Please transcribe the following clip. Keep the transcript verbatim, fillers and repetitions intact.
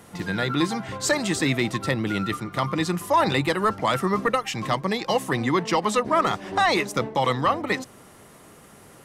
Enablism, send your C V to ten million different companies and finally get a reply from a production company offering you a job as a runner. Hey, it's the bottom rung, but it's